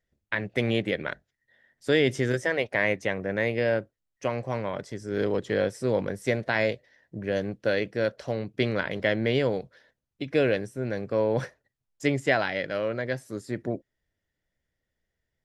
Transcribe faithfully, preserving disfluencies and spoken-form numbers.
安定一点嘛。所以其实像你刚才讲的那个状况哦，其实我觉得是我们现代人的一个通病啦，应该没有一个人是能够静下来，然后那个思绪不